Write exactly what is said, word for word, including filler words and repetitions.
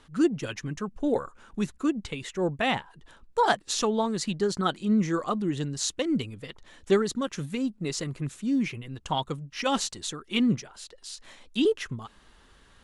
good judgment or poor, with good taste or bad. But so long as he does not injure others in the spending of it, there is much vagueness and confusion in the talk of justice or injustice. Each must